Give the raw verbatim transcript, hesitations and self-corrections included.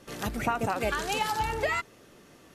Amiga,